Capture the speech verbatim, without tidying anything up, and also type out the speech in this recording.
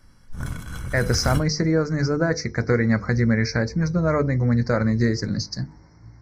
Это самые серьезные задачи, которые необходимо решать в международной гуманитарной деятельности.